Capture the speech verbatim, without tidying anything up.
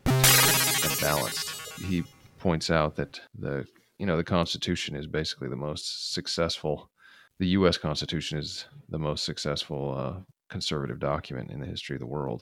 and balanced. He points out that the you know the Constitution is basically the most successful. The U S Constitution is the most successful uh, conservative document in the history of the world.